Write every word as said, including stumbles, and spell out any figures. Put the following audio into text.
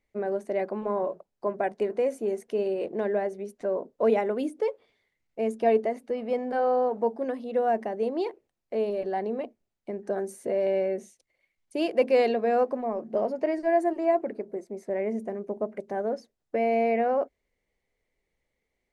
me gustaría como compartirte si es que no lo has visto o ya lo viste. Es que ahorita estoy viendo Boku no Hero Academia, eh, el anime. Entonces, sí, de que lo veo como dos o tres horas al día porque pues mis horarios están un poco apretados, pero